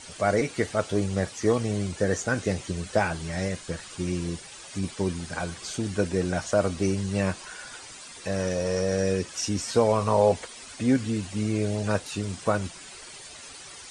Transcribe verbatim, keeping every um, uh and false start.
parecchie, ho fatto immersioni interessanti anche in Italia, eh, perché tipo al sud della Sardegna eh, ci sono più di, di una cinquantina